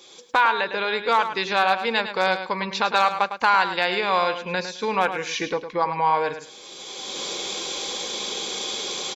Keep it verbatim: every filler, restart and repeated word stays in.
Spalle, te lo ricordi? Cioè, alla fine è cominciata la battaglia, io nessuno è riuscito più a muoversi.